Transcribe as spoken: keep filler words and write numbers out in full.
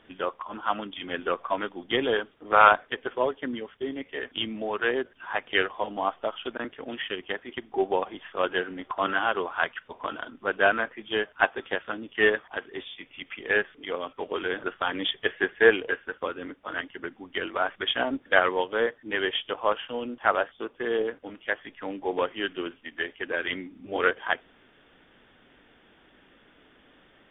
دات کام همون جیمیل دات کام گوگله و اتفاقی که میفته اینه که این مورد هکرها موفق شدن که اون شرکتی که گواهی صادر میکنه رو هک بکنن و در نتیجه حتی کسانی که از اچ تی تی پی اس یا به قول فنیش اس اس ال استفاده میکنن که به گوگل وصل بشن، در واقع نوشته هاشون توسط اون کسی که اون گواهی رو دزدیده که در این مورد هک